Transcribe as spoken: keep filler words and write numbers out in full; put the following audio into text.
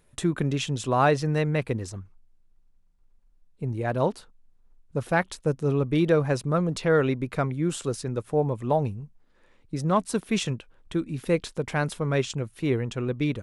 Two conditions lies in their mechanism. In the adult, the fact that the libido has momentarily become useless in the form of longing is not sufficient to effect the transformation of fear into libido.